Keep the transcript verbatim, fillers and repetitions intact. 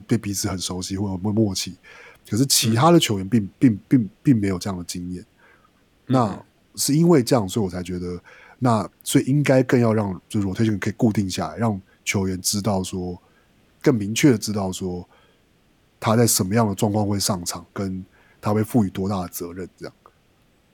对彼此很熟悉或有默契，可是其他的球员并并并并没有这样的经验。那是因为这样，所以我才觉得，那所以应该更要让就是 rotation 可以固定下来，让球员知道说，更明确的知道说他在什么样的状况会上场，跟他会赋予多大的责任，这样。